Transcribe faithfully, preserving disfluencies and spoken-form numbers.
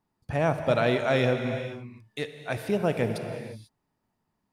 path, but I I am it, I feel like I'm